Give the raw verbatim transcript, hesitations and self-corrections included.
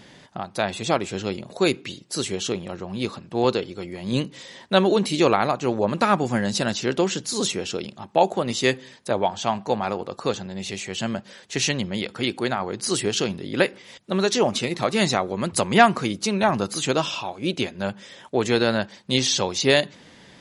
啊，在学校里学摄影会比自学摄影要容易很多的一个原因。那么问题就来了，就是我们大部分人现在其实都是自学摄影啊，包括那些在网上购买了我的课程的那些学生们，其实你们也可以归纳为自学摄影的一类。那么在这种前提条件下，我们怎么样可以尽量的自学的好一点呢？我觉得呢，你首先